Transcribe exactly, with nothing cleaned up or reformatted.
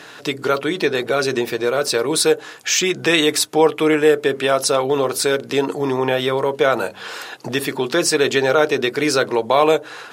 gratuite de gaze din Federația Rusă și de exporturile pe piața unor țări din Uniunea Europeană. Dificultățile generate de criza globală